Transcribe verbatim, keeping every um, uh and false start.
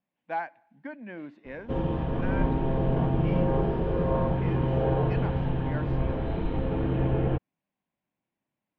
that good news is that He is in us. We are sealed.